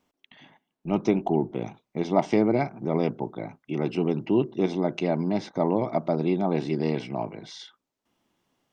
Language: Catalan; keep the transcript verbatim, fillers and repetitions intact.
No te'n culpa, és la febre de l'època i la joventut és la que amb més calor apadrina les idees noves.